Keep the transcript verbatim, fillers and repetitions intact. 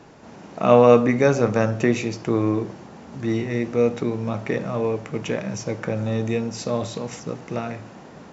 our biggest advantage is to be able to market our project as A Canadian source of supply